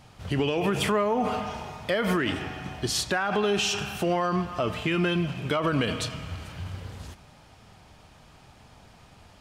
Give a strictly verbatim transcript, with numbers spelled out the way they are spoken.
He will overthrow every established form of human government